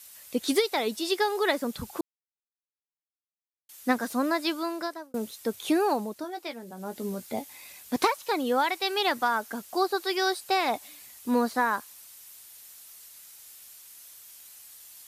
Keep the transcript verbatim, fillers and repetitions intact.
で、気づいたらいちじかんぐらいその特攻、なんかそんな自分が多分きっとキュンを求めてるんだなと思って。まあ、確かに言われてみれば、学校卒業して、もうさ、